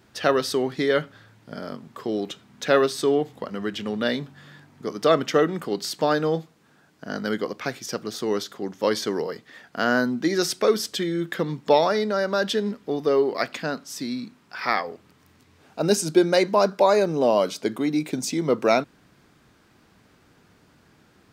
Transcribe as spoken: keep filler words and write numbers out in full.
pterosaur here um, called pterosaur, quite an original name. We've got the Dimetrodon called Spinal, and then we've got the Pachycephalosaurus called Viceroy. And these are supposed to combine, I imagine, although I can't see how. And this has been made by By and Large, the greedy consumer brand.